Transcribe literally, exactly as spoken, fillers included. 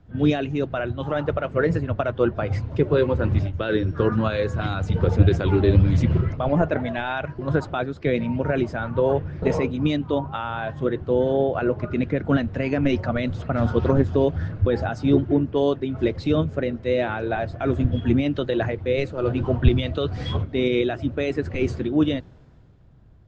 muy álgido para no solamente para Florencia, sino para todo el país. ¿Qué podemos anticipar en torno a esa situación de salud en el municipio? Vamos a terminar unos espacios que venimos realizando de seguimiento, a, sobre todo a lo que tiene que ver con la entrega de medicamentos. Para nosotros esto pues ha sido un punto de inflexión frente a, las, a los incumplimientos de las E P S o a los incumplimientos de las I P S que distribuyen.